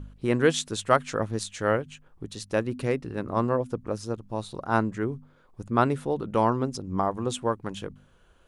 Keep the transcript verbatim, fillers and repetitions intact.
He enriched the structure of his church, which is dedicated in honor of the blessed Apostle Andrew, with manifold adornments and marvelous workmanship.